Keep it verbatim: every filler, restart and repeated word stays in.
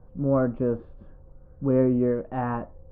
more just where you're at